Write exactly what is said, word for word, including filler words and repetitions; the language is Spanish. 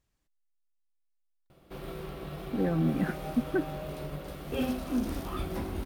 Dios mío.